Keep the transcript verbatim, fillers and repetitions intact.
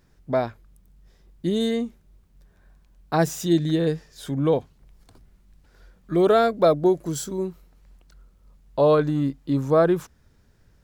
Bah i asielie sulo lora gbagbo kusu oli ivoire